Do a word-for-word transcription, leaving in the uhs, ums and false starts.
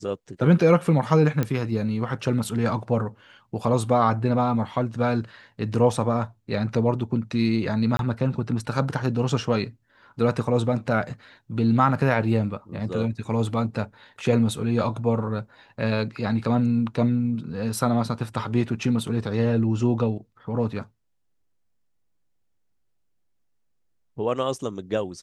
بالظبط طب كده. انت ايه رايك في المرحله اللي احنا فيها دي؟ يعني واحد شال مسؤوليه اكبر وخلاص بقى، عدينا بقى مرحله بقى الدراسه بقى. يعني انت برضو كنت يعني مهما كان كنت مستخبي تحت الدراسه شويه، دلوقتي خلاص بقى انت بالمعنى كده عريان بقى. يعني انت بالظبط. دلوقتي خلاص بقى انت شايل مسؤوليه اكبر. آه يعني كمان كام سنه مثلا تفتح بيت وتشيل مسؤوليه عيال وزوجه وحوارات يعني. هو انا اصلا متجوز